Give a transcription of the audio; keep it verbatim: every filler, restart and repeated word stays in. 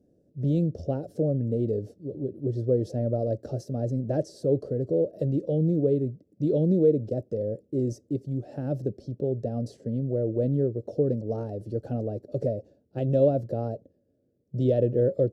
being platform native, which is what you're saying about like customizing, that's so critical. And the only way to the only way to get there is if you have the people downstream where when you're recording live, you're kind of like, okay, I know I've got the editor or